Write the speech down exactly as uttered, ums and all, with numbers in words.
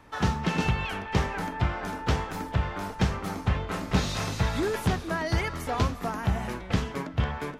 You set my lips on fire.